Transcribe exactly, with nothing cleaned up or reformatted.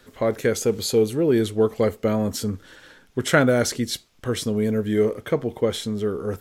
podcast episodes really is work-life balance, and we're trying to ask each person that we interview a couple questions or, or